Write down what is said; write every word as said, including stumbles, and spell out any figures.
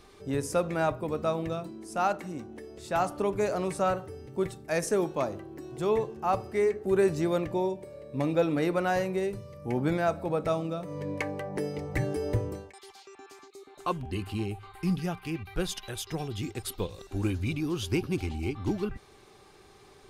ये सब मैं आपको बताऊंगा। साथ ही शास्त्रों के अनुसार कुछ ऐसे उपाय जो आपके पूरे जीवन को मंगलमयी बनाएंगे, वो भी मैं आपको बताऊंगा। अब देखिए इंडिया के बेस्ट एस्ट्रोलॉजी एक्सपर्ट। पूरे वीडियोस देखने के लिए गूगल